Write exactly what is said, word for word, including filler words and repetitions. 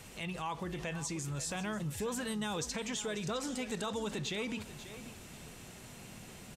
any awkward dependencies in the center, and fills it in now as Tetris Ready doesn't take the double with a J because